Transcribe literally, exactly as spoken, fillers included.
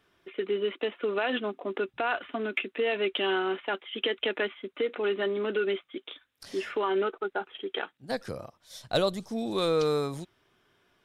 C'est des espèces sauvages, donc on ne peut pas s'en occuper avec un certificat de capacité pour les animaux domestiques. Il faut un autre certificat. D'accord. Alors du coup, euh, vous